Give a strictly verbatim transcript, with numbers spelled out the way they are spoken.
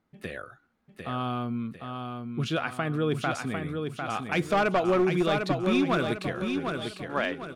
there. There, um, there. Um, which I find really fascinating. I find really fascinating. Uh, I thought about what it would be like to be one of the characters. Be one of the characters. Right.